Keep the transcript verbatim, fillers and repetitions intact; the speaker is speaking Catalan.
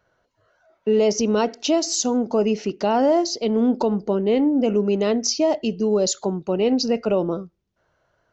Les imatges són codificades en un component de luminància i dues components de croma.